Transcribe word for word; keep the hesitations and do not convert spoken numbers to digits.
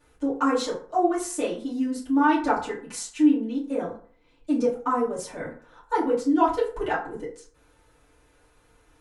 though I shall always say he used my daughter extremely ill, and if I was her, I would not have put up with it."